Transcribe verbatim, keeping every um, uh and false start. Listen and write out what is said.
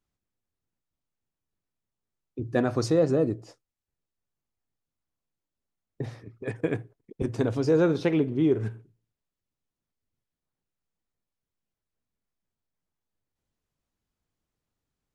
التنافسية زادت. التنافسية زادت بشكل كبير.